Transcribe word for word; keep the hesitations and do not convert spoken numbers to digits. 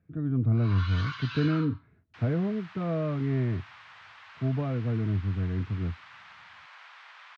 생각이 좀 달라져서 그때는 자유한국당의 고발 관련해서 제가 인터뷰했습니다.